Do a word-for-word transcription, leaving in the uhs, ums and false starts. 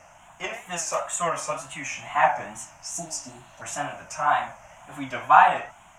if this sort of substitution happens sixty percent of the time, if we divide it